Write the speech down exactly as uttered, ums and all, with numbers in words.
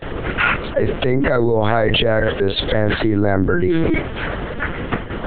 I think I will hijack this fancy Lamborghini.